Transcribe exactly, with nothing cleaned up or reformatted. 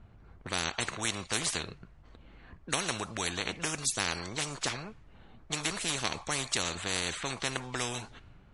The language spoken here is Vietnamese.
và Edwin tới dự. Đó là một buổi lễ đơn giản, nhanh chóng, nhưng đến khi họ quay trở về Fontainebleau,